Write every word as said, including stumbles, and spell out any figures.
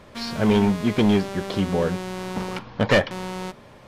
I mean, you can use your keyboard. Okay.